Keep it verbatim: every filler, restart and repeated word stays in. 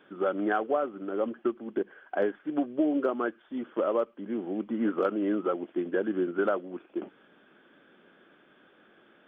sizani ngiyakwazi nakamhlophe ukuthi ayisibubunga amachief ababelieve ukuthi izani yenza kuhle njalo ibenzela kuhle